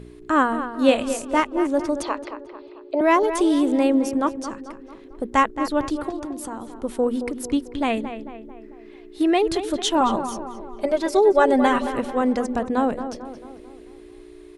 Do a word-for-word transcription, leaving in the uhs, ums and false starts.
Ah, yes, that was little Tuck. In reality, his name was not Tuck, but that was what he called himself before he could speak plain. He meant it for Charles, and it is all one enough if one does but know it.